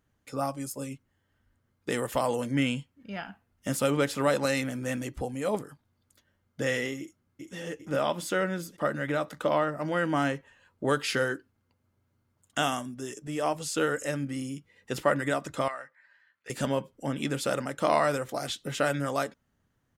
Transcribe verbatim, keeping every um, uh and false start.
because obviously they were following me. Yeah. And so I moved back to the right lane, and then they pulled me over. They, the officer and his partner get out the car. I'm wearing my work shirt. Um, the, the officer and the his partner get out the car. They come up on either side of my car. They're flash. They're shining their light.